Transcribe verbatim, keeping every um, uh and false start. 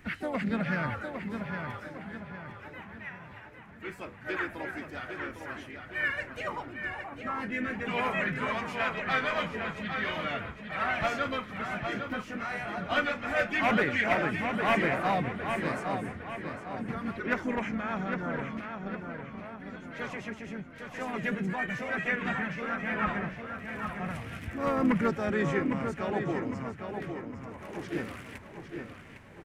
حتى واحد رحيان حتى واحد رحيان فيصل دير لي تروفي تاعك ماشي ما دي ما نديروهم ما نديروهمش هادو انا ما نقدرش نديرهم انا ما نقدرش انا هادي ابي ابي ابي يا اخو روح معاها شوف شوف شوف شوف شو جبت باكا شو كاين باكا شو كاين باكا مكرة ريجيم كالوبورو كالوبورو واش كاين واش كاين